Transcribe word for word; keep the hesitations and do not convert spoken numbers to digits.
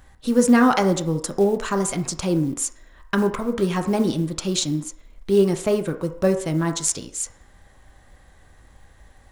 He was now eligible to all palace entertainments, and would probably have many invitations, being a favourite with both their majesties.